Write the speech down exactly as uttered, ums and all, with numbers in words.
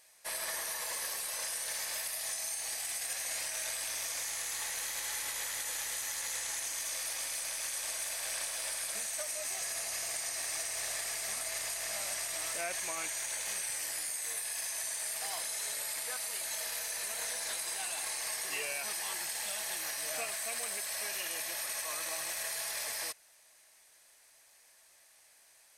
That's mine. Oh, definitely. Yeah. So, someone had fitted a different carb on it.